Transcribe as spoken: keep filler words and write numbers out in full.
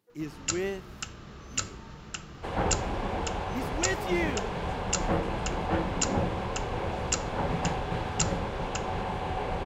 is with you. He's with you.